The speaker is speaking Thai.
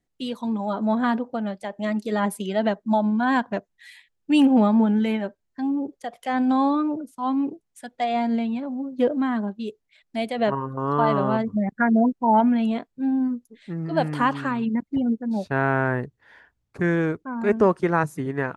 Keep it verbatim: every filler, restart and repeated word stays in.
ปีของหนูอะมห้าทุกคนแบบจัดงานกีฬาสีแล้วแบบมอมมากแบบวิ่งหัวหมุนเลยแบบทั้งจัดการน้องซ้อมสแตนอะไรเงี้ยโอ้โหเยอะมากอะพี่ไหนจะแบอ๋บคอยแบบอว่าไหนพาน้องซ้อมอะไรเงี้ยอืมอืมก็แบบท้าอืมอืมทายนะพี่มันสนุกใช่คืออ่ไอ้ตัวากีฬาสีเนี่ย